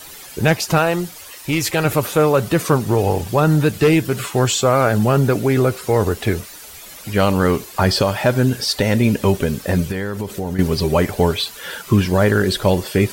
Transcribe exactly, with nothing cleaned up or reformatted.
The next time, he's going to fulfill a different role, one that David foresaw and one that we look forward to. John wrote, I saw heaven standing open, and there before me was a white horse, whose rider is called Faithful